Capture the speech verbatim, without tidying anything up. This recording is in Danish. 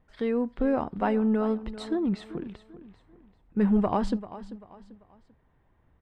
Skrive bøger var jo noget betydningsfuldt, men hun var også